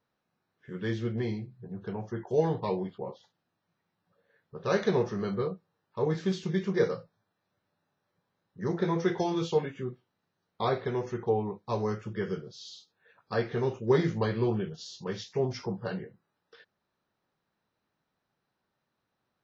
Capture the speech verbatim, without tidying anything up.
few days with me, and you cannot recall how it was. But I cannot remember how it feels to be together. You cannot recall the solitude. I cannot recall our togetherness. I cannot waive my loneliness, my staunch companion.